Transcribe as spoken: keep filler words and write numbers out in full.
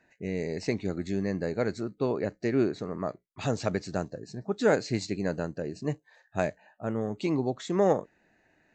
えー、せんきゅうひゃくじゅうねんだいからずっとやってる、その、まあ、反差別団体ですね。こっちは政治的な団体ですね。はい。あの、キング牧師も、